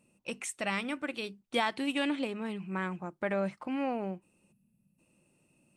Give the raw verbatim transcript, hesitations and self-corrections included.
extraño porque ya tú y yo nos leímos el manhwa, pero es como,